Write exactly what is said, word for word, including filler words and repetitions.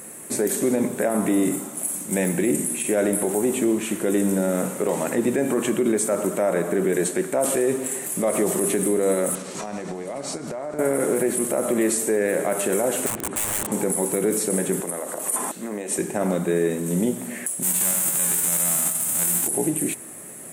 Să excludem pe ambii membri, și Alin Popoviciu și Călin Roman. Evident, procedurile statutare trebuie respectate, va fi o procedură anevoioasă, dar rezultatul este același, pentru că suntem hotărâți să mergem până la capăt. Nu mi este teamă de nimic, nici a putea declara Alin Popoviciu.